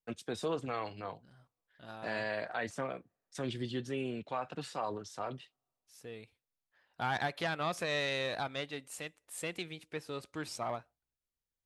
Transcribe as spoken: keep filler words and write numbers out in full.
Quantas pessoas? Não, não. Não. Ah, É, aí são, são divididos em quatro salas, sabe? sei. A- Aqui a nossa é a média de cem, cento e vinte pessoas por sala.